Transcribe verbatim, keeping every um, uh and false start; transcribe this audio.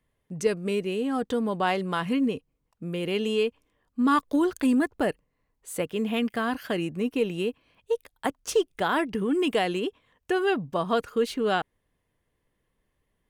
جب میرے آٹوموبائل ماہر نے میرے لیے معقول قیمت پر سیکنڈ ہینڈ کار خریدنے کے لیے ایک اچھی کار ڈھونڈ نکالی تو میں بہت خوش ہوا۔